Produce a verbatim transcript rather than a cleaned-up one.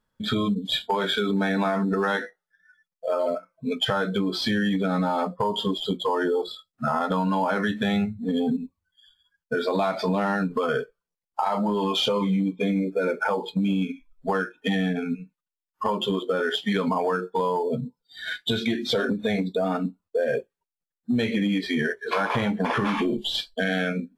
YouTube, it's your boy Shizzle Mainline Direct. Uh, I'm gonna try to do a series on uh, Pro Tools tutorials. Now, I don't know everything, and there's a lot to learn, but I will show you things that have helped me work in Pro Tools better, speed up my workflow, and just get certain things done that make it easier. Because I came from Fruit Loops, and